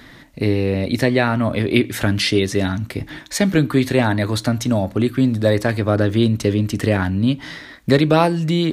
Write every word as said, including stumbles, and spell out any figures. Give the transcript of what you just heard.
eh, italiano e, e francese anche. Sempre in quei tre anni a Costantinopoli, quindi dall'età che va dai venti ai ventitré anni, Garibaldi